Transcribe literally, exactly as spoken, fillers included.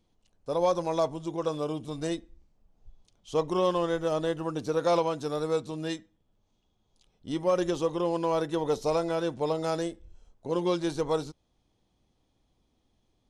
తర్వాత మళ్ళా పుంజుకోవడం జరుగుతుంది. స్వగృహం అనేటువంటి చిరకాల వాంఛ నెరవేరుతుంది. ఈ పాటికి స్వగృహం ఉన్న వారికి ఒక స్థలం కానీ పొలం కానీ కొనుగోలు చేసే పరిస్థితి